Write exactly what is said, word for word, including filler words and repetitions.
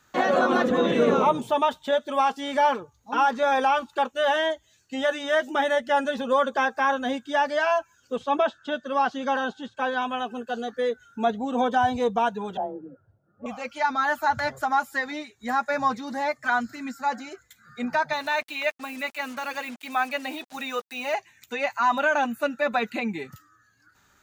हम समस्त क्षेत्रवासीगण आज ऐलान करते हैं कि यदि एक महीने के अंदर इस रोड का कार्य नहीं किया गया तो समस्त क्षेत्रवासीगण अनिश्चितकालीन करने पे मजबूर हो जाएंगे, बाध्य हो जाएंगे। देखिए हमारे साथ एक समाज सेवी यहाँ पे मौजूद है, क्रांति मिश्रा जी। इनका कहना है कि एक महीने के अंदर अगर इनकी मांगे नहीं पूरी होती है तो ये आमरण अनशन पे बैठेंगे।